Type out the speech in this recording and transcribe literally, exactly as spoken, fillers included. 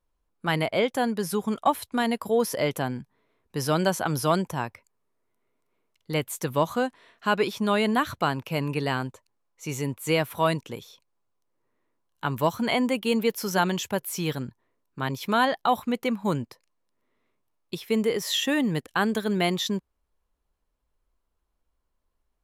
Meine Eltern besuchen oft meine Großeltern, besonders am Sonntag. Letzte Woche habe ich neue Nachbarn kennengelernt. Sie sind sehr freundlich. Am Wochenende gehen wir zusammen spazieren, manchmal auch mit dem Hund. Ich finde es schön, mit anderen Menschen